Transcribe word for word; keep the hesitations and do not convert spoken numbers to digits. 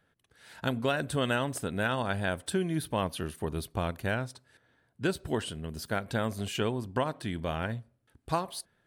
I'm glad to announce that now I have two new sponsors for this podcast. This portion of the Scott Townsend Show is brought to you by Pops